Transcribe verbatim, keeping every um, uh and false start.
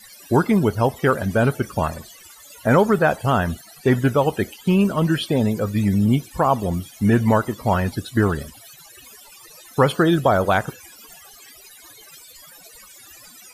working with healthcare and benefit clients. And over that time, they've developed a keen understanding of the unique problems mid-market clients experience. Frustrated by a lack of